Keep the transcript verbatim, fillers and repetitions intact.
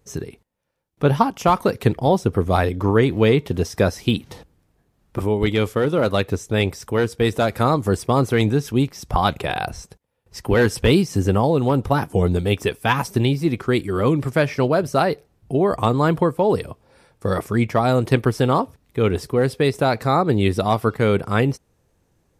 But hot chocolate can also provide a great way to discuss heat. Before we go further, I'd like to thank Squarespace dot com for sponsoring this week's podcast. Squarespace is an all-in-one platform that makes it fast and easy to create your own professional website or online portfolio. For a free trial and ten percent off, go to Squarespace dot com and use the offer code Einstein.